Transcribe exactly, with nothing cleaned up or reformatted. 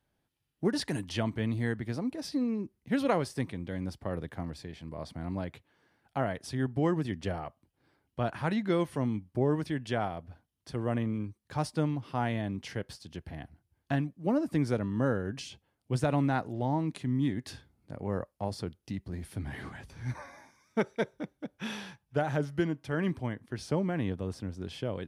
we're just going to jump in here because I'm guessing, here's what I was thinking during this part of the conversation, boss man. I'm like, all right, so you're bored with your job, but how do you go from bored with your job to running custom high-end trips to Japan? And one of the things that emerged was that on that long commute that we're also deeply familiar with, that has been a turning point for so many of the listeners of this show. It,